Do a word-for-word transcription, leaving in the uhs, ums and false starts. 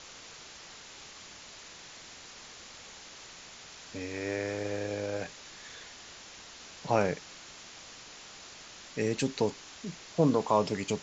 えー、はい。えー、ちょっと、今度買うときちょっ